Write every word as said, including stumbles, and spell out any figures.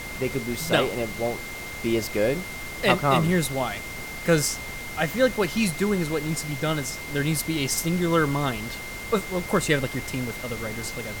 they could lose sight no. and it won't be as good? How and, come? And here's why. Because I feel like what he's doing is what needs to be done. Is there needs to be a singular mind. Of course, you have like your team with other writers, like a